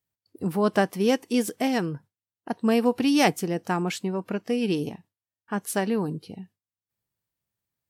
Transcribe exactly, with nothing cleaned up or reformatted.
Вот ответ из Н, от моего приятеля, тамошнего протоиерея, отца Леонтия.